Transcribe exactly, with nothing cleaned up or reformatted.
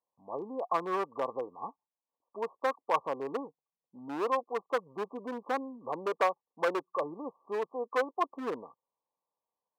मैले अनुरोध गर्दैमा पुस्तक पसलेले मेरो पुस्तक बेचिदिन्छन् भन्ने त मैले कहिले सोचेकै पो थिएन।